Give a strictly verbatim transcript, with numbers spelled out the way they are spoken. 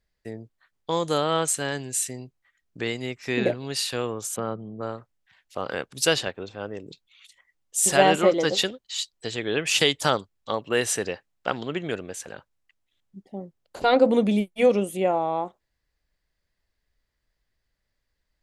O da sensin. Beni Biliyorum. kırmış olsan da. Falan. Evet, bu güzel şarkıdır, fena değildir. Güzel Serdar söyledin. Ortaç'ın ş- teşekkür ederim. Şeytan adlı eseri. Ben bunu bilmiyorum mesela. Tamam. Kanka bunu biliyoruz ya.